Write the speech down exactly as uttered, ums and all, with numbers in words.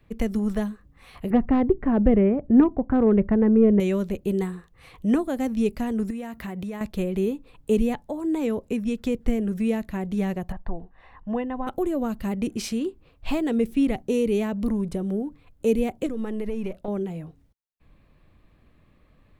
te thutha gakandi ka mbere noko karonekana mĩena yothe ĩna no gagathiĩ ka nuthu ya kandi ya kerĩ ĩrĩa onayo ĩthiĩkĩte nuthu ya kandi ya gatatũ. Mwena wa ũrĩo wa kandi ici hena mĩbira ĩrĩ ya mburu njamu ĩrĩa ĩrũmanĩrĩire onayo.